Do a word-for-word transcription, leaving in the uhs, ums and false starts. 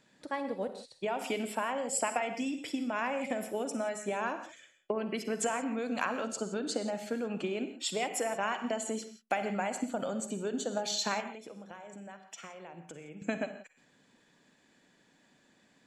reingerutscht? Ja, auf jeden Fall. Sabaidi, Pi Mai, frohes neues Jahr. Und ich würde sagen, mögen all unsere Wünsche in Erfüllung gehen. Schwer zu erraten, dass sich bei den meisten von uns die Wünsche wahrscheinlich um Reisen nach Thailand drehen.